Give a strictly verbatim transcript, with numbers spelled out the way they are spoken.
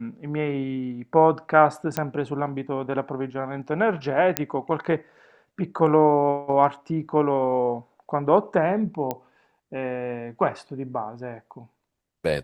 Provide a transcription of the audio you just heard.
i miei podcast sempre sull'ambito dell'approvvigionamento energetico, qualche piccolo articolo quando ho tempo, eh, questo di base, ecco. Beh,